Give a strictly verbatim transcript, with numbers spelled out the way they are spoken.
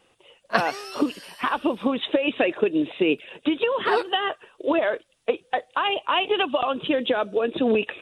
uh, who, half of whose face I couldn't see. Did you have that where I, I, I did a volunteer job once a week